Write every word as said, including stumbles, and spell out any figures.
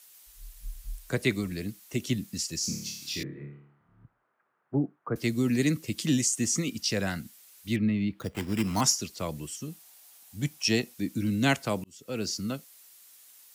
kategorilerin tekil listesini içeriyor. Bu kategorilerin tekil listesini içeren bir nevi kategori master tablosu, bütçe ve ürünler tablosu arasında